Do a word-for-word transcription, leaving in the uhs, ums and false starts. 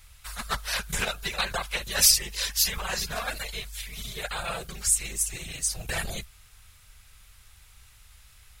de l'intégrale d'Arcadia chez, chez Brajlon. Et puis, euh, donc, c'est, c'est son dernier